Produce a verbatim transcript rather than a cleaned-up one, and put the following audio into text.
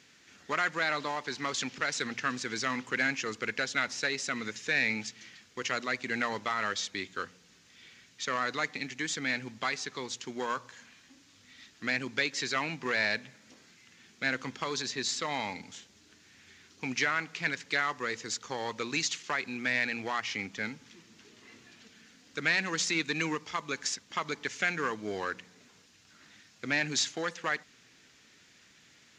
What I've rattled off is most impressive in terms of his own credentials, but it does not say some of the things which I'd like you to know about our speaker. So I'd like to introduce a man who bicycles to work, a man who bakes his own bread, a man who composes his songs, whom John Kenneth Galbraith has called the least frightened man in Washington, the man who received the New Republic's Public Defender Award, the man whose forthright